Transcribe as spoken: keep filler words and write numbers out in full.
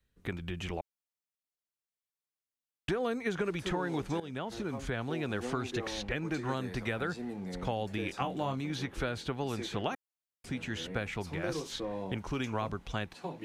in the digital. Dylan is going to be touring with Willie Nelson and family in their first extended run together. It's called the Outlaw Music Festival, and select features special guests, including Robert Plant.